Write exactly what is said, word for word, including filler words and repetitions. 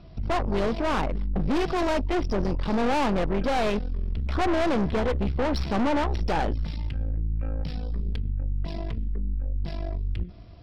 front-wheel drive. A vehicle like this doesn't come along every day. Come in and get it before someone else does.